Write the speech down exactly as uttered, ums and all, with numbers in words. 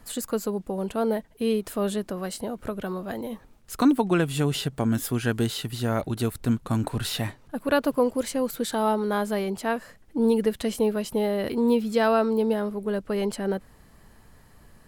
Wszystko ze sobą połączone i tworzy to właśnie oprogramowanie. Skąd w ogóle wziął się pomysł, żebyś wzięła udział w tym konkursie? Akurat o konkursie usłyszałam na zajęciach. Nigdy wcześniej właśnie nie widziałam, nie miałam w ogóle pojęcia na